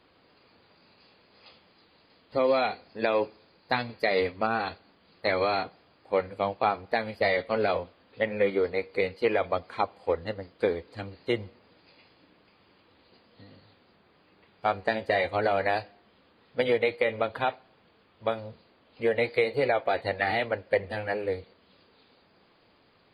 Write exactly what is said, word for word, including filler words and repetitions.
เพราะว่าเราตั้งใจมากแต่ว่าผลของความตั้งใจของเรามันเลยอยู่ในเกณฑ์ที่เราบังคับผลให้มันเกิดทั้งสิ้นความตั้งใจของเรานะมันอยู่ในเกณฑ์บังคับบางอยู่ในเกณฑ์ที่เราปรารถนาให้มันเป็นทั้งนั้นเลย